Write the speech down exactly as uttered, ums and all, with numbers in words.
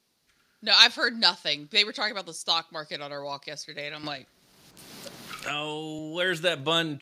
No, I've heard nothing. They were talking about the stock market on our walk yesterday, and I'm like... Oh, where's that bun